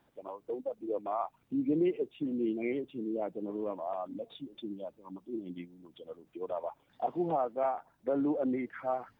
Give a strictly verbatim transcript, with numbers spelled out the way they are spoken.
ကျွန်တော်သုံးသပ်ပြီးတော့မှဒီကနေ့အချိန်ကြီးနိုင်ငံရေးအချိန်ကြီးကကျွန်တော်တို့ကလက်ရှိအချိန်ကြီးကကျွန်တော်မသိနိုင်သေးဘူးလို့ကျွန်တော်တို့ပြောတာပါအခုဟာကဘယ်လိုအနေထား